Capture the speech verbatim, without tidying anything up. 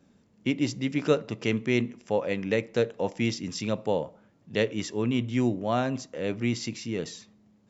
it is difficult to campaign for an elected office in Singapore that is only due once every six years